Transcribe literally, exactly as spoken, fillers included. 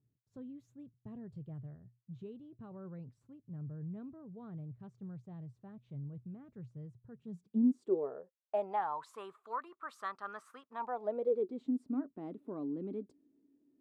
so you sleep better together. J D Power ranks Sleep Number number one in customer satisfaction with mattresses purchased in-store. And now save forty percent on the Sleep Number limited edition smart bed for a limited